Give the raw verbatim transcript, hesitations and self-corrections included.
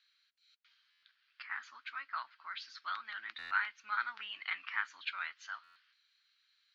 Castle Troy Golf Course is well known and divides Monaleen and Castle Troy itself.